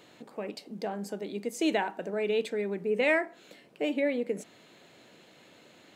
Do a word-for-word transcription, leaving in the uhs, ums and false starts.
quite done so that you could see that, but the right atria would be there. Okay, here you can see